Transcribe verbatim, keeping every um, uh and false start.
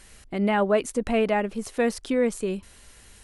and now waits to pay it out of his first curacy.